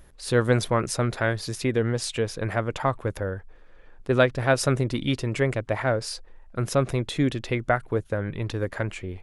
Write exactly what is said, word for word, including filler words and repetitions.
Servants want sometimes to see their mistress and have a talk with her. They like to have something to eat and drink at the house, and something too to take back with them into the country.